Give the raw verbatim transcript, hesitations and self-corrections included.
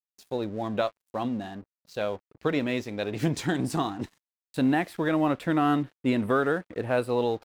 it's fully warmed up from then. So pretty amazing that it even turns on. So next we're going to want to turn on the inverter. It has a little